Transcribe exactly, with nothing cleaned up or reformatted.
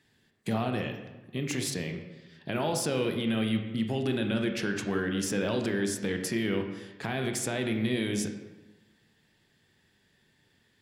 Got it. Interesting. And also, you know, you, you pulled in another church word. You said elders there too. Kind of exciting news.